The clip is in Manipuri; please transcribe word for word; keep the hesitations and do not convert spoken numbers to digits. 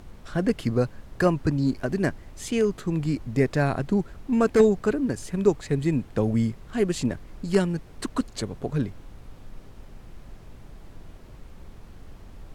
ꯊꯥꯗꯈꯤꯕ ꯀꯝꯄꯅꯤ ꯑꯗꯨꯅ ꯁꯦꯜ-ꯊꯨꯝꯒꯤ ꯗꯦꯇꯥ ꯑꯗꯨ ꯃꯇꯧ ꯀꯔꯝꯅ ꯁꯦꯝꯗꯣꯛ-ꯁꯦꯝꯖꯤꯟ ꯇꯧꯋꯤ ꯍꯥꯏꯕꯁꯤꯅ ꯌꯥꯝꯅ ꯇꯨꯀꯠꯆꯕ ꯄꯣꯛꯍꯜꯂꯤ ꯫